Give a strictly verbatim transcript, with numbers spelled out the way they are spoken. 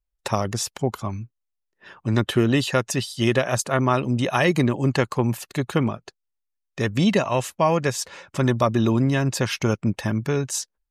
Tagesprogramm. Und natürlich hat sich jeder erst einmal um die eigene Unterkunft gekümmert. Der Wiederaufbau des von den Babyloniern zerstörten Tempels